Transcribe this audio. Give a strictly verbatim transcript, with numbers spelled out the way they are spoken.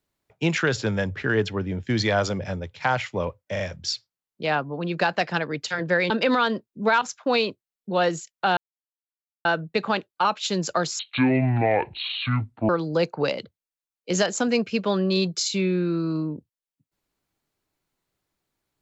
interest and then periods where the enthusiasm and the cash flow ebbs. Yeah, but when you've got that kind of return, very um, Imran, Ralph's point was uh, uh, Bitcoin options are still not super liquid. Is that something people need to